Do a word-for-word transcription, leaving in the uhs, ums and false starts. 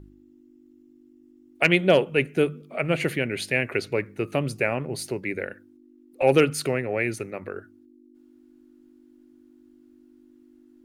I mean, no, like the I'm not sure if you understand, Chris, but like the thumbs down will still be there. All that's going away is the number.